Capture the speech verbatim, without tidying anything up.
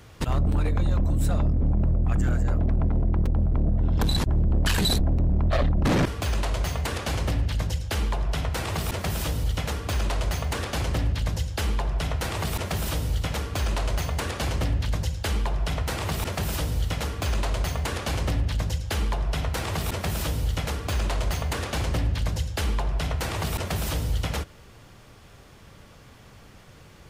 लात मारेगा या गुस्सा? आजा आजा।